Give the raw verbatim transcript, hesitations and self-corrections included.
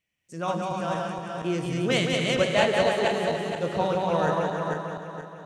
And all he's done is win, but that is also the calling card